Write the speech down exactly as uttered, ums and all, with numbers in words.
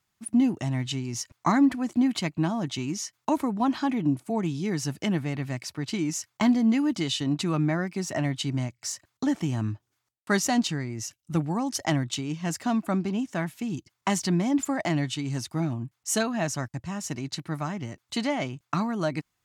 New energies, armed with new technologies, over one hundred forty years of innovative expertise, and a new addition to America's energy mix, lithium. For centuries, the world's energy has come from beneath our feet. As demand for energy has grown, so has our capacity to provide it. Today, our legacy